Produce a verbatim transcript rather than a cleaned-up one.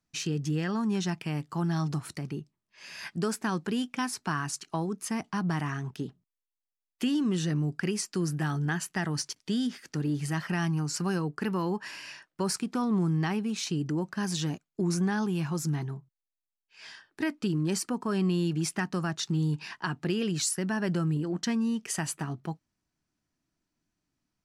dielo, než aké konal dovtedy. Dostal príkaz pásť ovce a baránky. Tým, že mu Kristus dal na starosť tých, ktorých zachránil svojou krvou, poskytol mu najvyšší dôkaz, že uznal jeho zmenu. Predtým nespokojný, vystatovačný a príliš sebavedomý učeník sa stal pokojný.